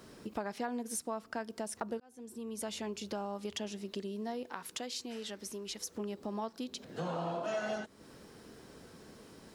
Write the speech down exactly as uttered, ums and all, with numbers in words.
i parafialnych zespołach Caritas, aby razem z nimi zasiąść do wieczerzy wigilijnej, a wcześniej, żeby z nimi się wspólnie pomodlić.